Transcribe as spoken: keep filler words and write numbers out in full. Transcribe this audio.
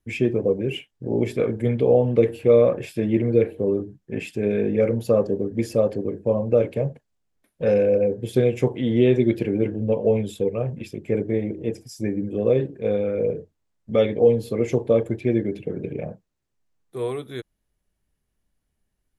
bir şey de olabilir. Bu işte günde on dakika, işte yirmi dakika olur, işte yarım saat olur, bir saat olur falan derken e, bu seni çok iyiye de götürebilir. Bundan on yıl sonra işte kelebek etkisi dediğimiz olay e, belki de on yıl sonra çok daha kötüye de götürebilir yani. Doğru diyor.